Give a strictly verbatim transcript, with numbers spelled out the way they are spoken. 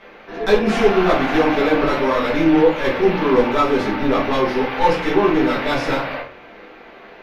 A ilusión dunha afición que lembra co alarido e cun prolongado e sentido aplauso os que volven a casa